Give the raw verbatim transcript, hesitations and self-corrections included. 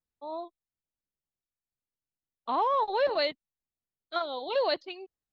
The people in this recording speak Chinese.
哦哦，我以为，嗯，我以为听